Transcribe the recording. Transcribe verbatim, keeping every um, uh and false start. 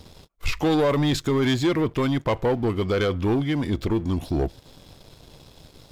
В школу армейского резерва Тони попал благодаря долгим и трудным хлопотам.